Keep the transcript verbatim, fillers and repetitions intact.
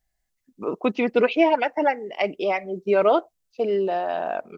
كنت بتروحيها مثلا يعني زيارات في ال